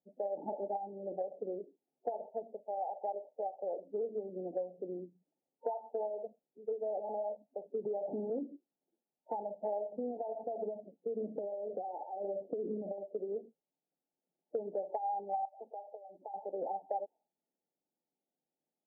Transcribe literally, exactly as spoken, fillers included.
instead of Pepperdine University, Fred Christopher, Athletics Director at Xavier University, Jeff Ford, Legal Analyst for C B S News, Thomas Hall, Senior Vice President for Student Affairs at Iowa State University, James O'Fallon, Professor and Faculty Athletics